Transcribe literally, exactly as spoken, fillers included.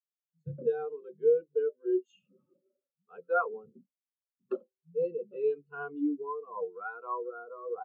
sit down with a good beverage, like that one, anytime you want. All right, all right, all right.